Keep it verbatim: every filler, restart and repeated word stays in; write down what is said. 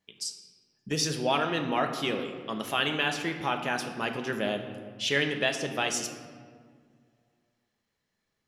This is Waterman Mark Healy on the Finding Mastery podcast with Michael Gervais, sharing the best advice